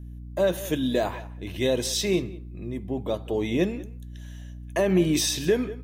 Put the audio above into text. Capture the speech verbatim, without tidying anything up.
Afellaḥ gar sin n ibugaṭuyen am yislem